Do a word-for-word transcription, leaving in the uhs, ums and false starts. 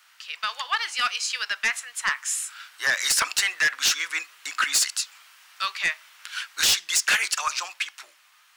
Okay, but what, what is your issue with the betting tax? Yeah, it's something that we should even increase it. Okay. We should discourage our young people